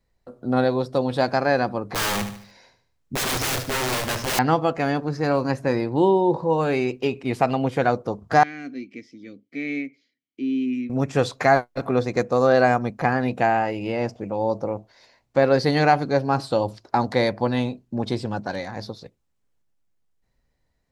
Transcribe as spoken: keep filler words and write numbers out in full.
no le gustó mucho la carrera porque no, porque a mí me pusieron este dibujo y, y, y usando mucho el AutoCAD y qué sé yo qué, y muchos cálculos y que todo era mecánica y esto y lo otro. Pero diseño gráfico es más soft, aunque ponen muchísima tarea, eso sí.